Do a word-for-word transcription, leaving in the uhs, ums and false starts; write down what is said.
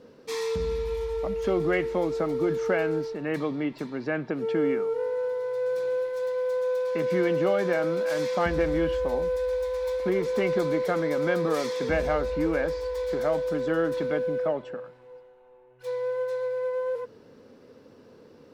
I'm so grateful some good friends enabled me to present them to you. If you enjoy them and find them useful, please think of becoming a member of Tibet House U S to help preserve Tibetan culture.